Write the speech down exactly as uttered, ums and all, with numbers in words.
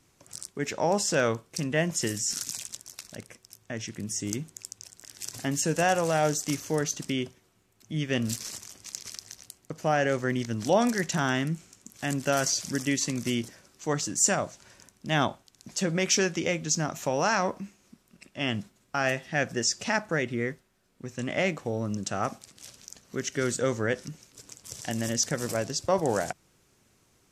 which also condenses, like as you can see, and so that allows the force to be even applied over an even longer time, and thus reducing the force itself. Now, to make sure that the egg does not fall out, and I have this cap right here with an egg hole in the top, which goes over it, and then is covered by this bubble wrap.